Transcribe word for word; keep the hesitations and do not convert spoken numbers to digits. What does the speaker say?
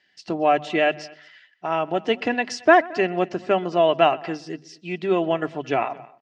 to watch yet uh, what they can expect and what the film is all about, because it's you do a wonderful job.